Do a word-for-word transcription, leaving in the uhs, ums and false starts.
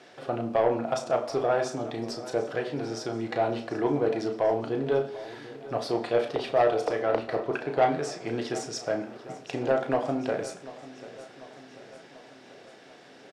Von einem Baum einen Ast abzureißen und den zu zerbrechen, das ist irgendwie gar nicht gelungen, weil diese Baumrinde noch so kräftig war, dass der gar nicht kaputt gegangen ist. Ähnlich ist es beim Kinderknochen, da ist